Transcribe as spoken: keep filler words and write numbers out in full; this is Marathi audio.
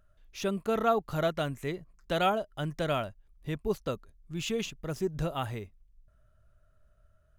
शंकरराव खरातांचे तराळ अंतराळ हे पुस्तक विशेष प्रसिद्ध आहे.